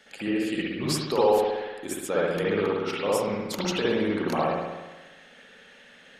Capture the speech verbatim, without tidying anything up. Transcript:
Kirche Nussdorf ist seit längerem geschlossen, Zuständige Gemeinde.